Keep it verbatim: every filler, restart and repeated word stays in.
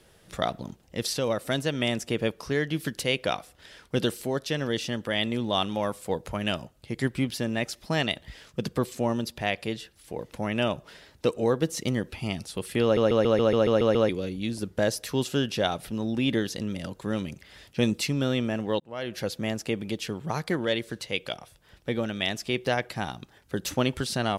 problem? If so, our friends at Manscaped have cleared you for takeoff with their fourth generation and brand new Lawnmower four point oh. Kick your pubes to the next planet with the Performance Package four point oh. The orbits in your pants will feel like like like like like like like like while you use the best tools for the job from the leaders in male grooming. Join the two million men worldwide who trust Manscaped and get your rocket ready for takeoff by going to manscaped dot com for twenty percent off